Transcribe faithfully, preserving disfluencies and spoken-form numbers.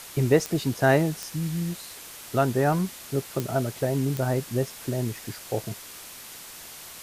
Im westlichen Teil Sues-Flandern wird von einer kleinen Minderheit Westflämisch gesprochen.